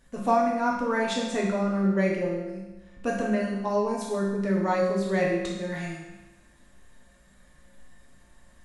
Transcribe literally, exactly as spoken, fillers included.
The farming operations had gone on regularly, but the men always worked with their rifles ready to their hand.